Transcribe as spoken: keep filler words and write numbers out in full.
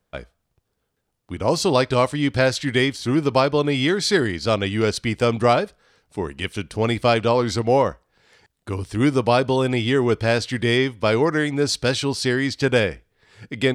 We'd also like to offer you Pastor Dave's Through the Bible in a Year series on a U S B thumb drive for a gift of twenty-five dollars or more. Go through the Bible in a year with Pastor Dave by ordering this special series today. Again,